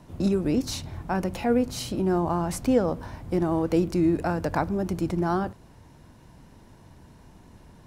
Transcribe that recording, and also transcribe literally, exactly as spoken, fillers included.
e-reach, uh, the carriage, you know, uh, still, you know, they do, uh, the government did not